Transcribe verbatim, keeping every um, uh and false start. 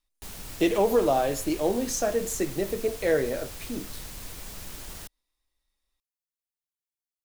It overlies the only cited significant area of Pete.